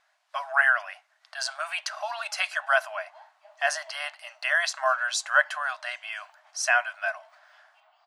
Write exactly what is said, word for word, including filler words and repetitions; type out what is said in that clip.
but rarely does a movie totally take your breath away, as it did in Darius Martyr's directorial debut, Sound of Metal.